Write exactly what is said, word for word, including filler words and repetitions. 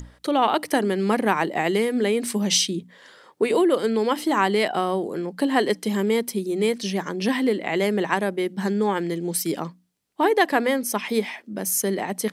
طلعوا أكتر من مرة على الإعلام لينفوا هالشي ويقولوا إنه ما في علاقة وإنه كل هالاتهامات هي ناتجة عن جهل الإعلام العربي بهالنوع من الموسيقى. وهيدا كمان صحيح، بس الاعتقاد